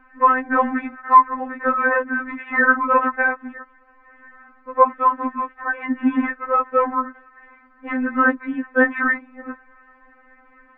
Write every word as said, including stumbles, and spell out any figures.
Find companies comfortable because I had to be shared with other passengers. The boat almost was pretty ingenious about summer in the nineteenth century.